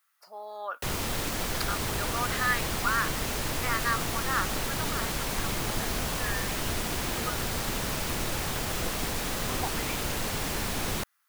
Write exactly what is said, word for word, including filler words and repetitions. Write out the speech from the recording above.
โทษเอาคุณยกโทษให้แต่ว่าในอนาคตอ่ะคุณไม่ต้องมาทำแบบนี้ไง